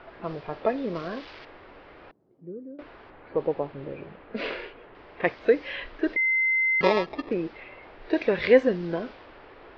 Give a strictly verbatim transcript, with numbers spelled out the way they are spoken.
他们fait pas les mères. Là, là, je vais pas passer une déjeuner. Fait que tu sais, tout est bon, tout est. Tout le raisonnement